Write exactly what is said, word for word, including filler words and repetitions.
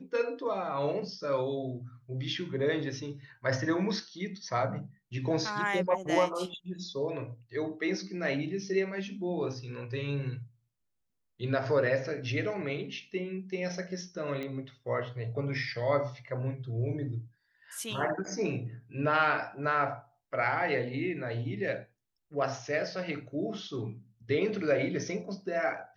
tanto a onça ou o bicho grande, assim, mas seria um mosquito, sabe? De conseguir Ah, ter é uma boa verdade. noite de sono. Eu penso que na ilha seria mais de boa, assim, não tem. E na floresta, geralmente, tem, tem essa questão ali muito forte, né? Quando chove, fica muito úmido. Sim. Mas, assim, na, na praia ali, na ilha, o acesso a recurso dentro da ilha, sem considerar